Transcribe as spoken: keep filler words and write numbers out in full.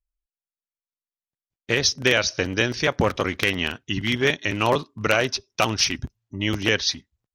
Es de ascendencia puertorriqueña y vive en Old Bridge Township, New Jersey.